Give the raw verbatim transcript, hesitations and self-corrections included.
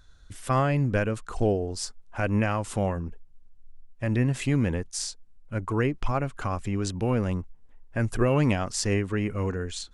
A fine bed of coals had now formed, and in a few minutes a great pot of coffee was boiling and throwing out savory odors.